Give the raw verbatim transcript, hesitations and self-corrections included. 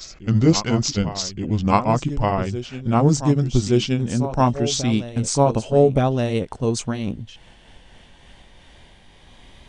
In this instance, it was not occupied, and I was given position in the prompter's seat and saw the whole ballet at close range.